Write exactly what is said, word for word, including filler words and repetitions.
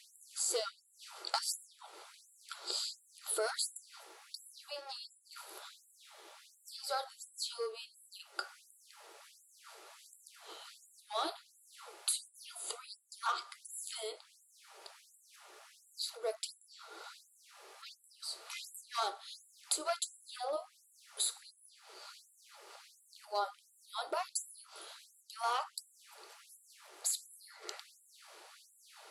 So, first, we need these are the two we need. One, two, three, black, then rectangle. One, two by two yellow square. One, one by two black.